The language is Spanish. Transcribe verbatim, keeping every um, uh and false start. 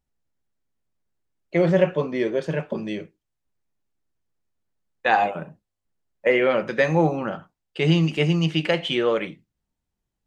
¿Qué hubiese respondido? ¿Qué hubiese respondido? Claro. Ey, bueno, te tengo una. ¿Qué, sin- qué significa Chidori?